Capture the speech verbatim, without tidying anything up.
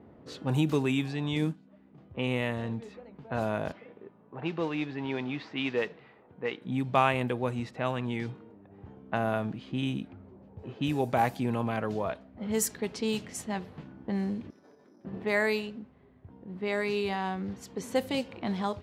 when he believes in you, and uh, when he believes in you, and you see that that you buy into what he's telling you, um, he he will back you no matter what. His critiques have been very, very um, specific and helpful.